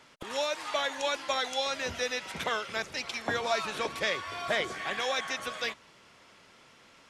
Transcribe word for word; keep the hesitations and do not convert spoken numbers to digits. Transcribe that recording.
One by one by one, and then it's Kurt, and I think he realizes, okay, hey, I know I did some things.